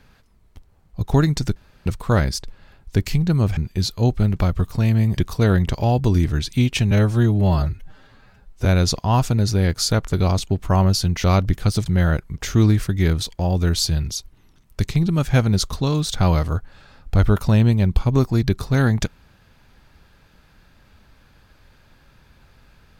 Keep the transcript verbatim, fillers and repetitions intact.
According to the of Christ, the kingdom of heaven is opened by proclaiming, declaring to all believers, each and every one, that as often as they accept the gospel promise in God because of merit, truly forgives all their sins. The kingdom of heaven is closed, however, by proclaiming and publicly declaring to